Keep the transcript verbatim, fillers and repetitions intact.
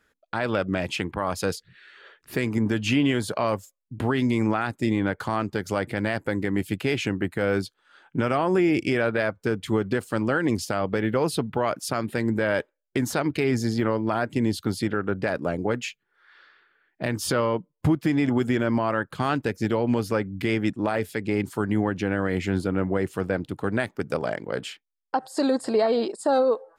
iLab matching process, thinking the genius of bringing Latin in a context like an app and gamification, because not only it adapted to a different learning style, but it also brought something that in some cases, you know, Latin is considered a dead language. And so putting it within a modern context, it almost like gave it life again for newer generations and a way for them to connect with the language. Absolutely. I so